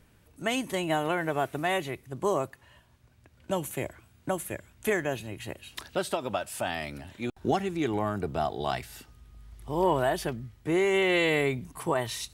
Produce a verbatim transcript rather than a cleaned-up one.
Main thing I learned about the magic, the book, no fear. No fear. Fear doesn't exist. Let's talk about Fang. You, what have you learned about life? Oh, that's a big question.